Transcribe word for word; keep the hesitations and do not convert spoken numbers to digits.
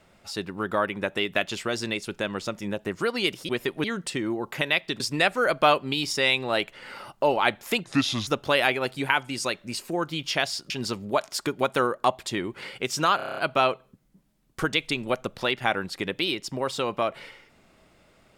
regarding that they that just resonates with them or something that they've really adhered with it weird to or connected. It's never about me saying like, oh, I think this is the play. I like you have these like these four D chess of what's good, what they're up to. It's not about predicting what the play pattern's going to be. It's more so about